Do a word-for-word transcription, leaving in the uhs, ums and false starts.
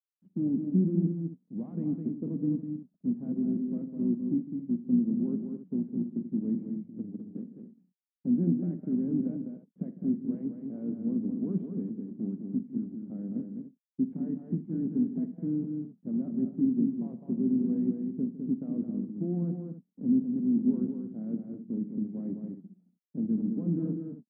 including rotting facilities, inhabited classrooms, speaks to some of the worst social situations in the state. And then factor in that Texas ranks as one of the worst states for teacher retirement. Retired teachers in Texas have not received a cost of living raise since two thousand four, and it's getting worse as inflation rises. And then we wonder